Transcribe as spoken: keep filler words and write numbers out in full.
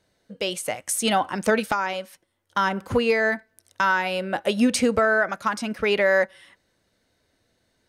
basics. You know, I'm thirty-five, I'm queer, I'm a YouTuber, I'm a content creator.